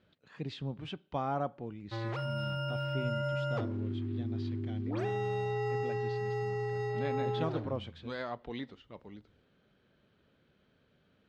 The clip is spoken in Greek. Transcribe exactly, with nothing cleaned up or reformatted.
χρησιμοποιούσε πάρα πολύ συχνά τα theme του Star Wars για να σε κάνει να εμπλακείς συναισθηματικά. Ναι, ναι. Δεν ξέρω αν το πρόσεξες. Ε, απολύτως, απολύτως.